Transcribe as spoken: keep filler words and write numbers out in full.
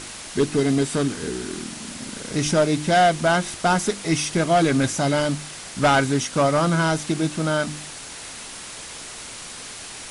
به طور مثال اشاره کرد، بحث, بحث اشتغال مثلا ورزشکاران هست که بتونن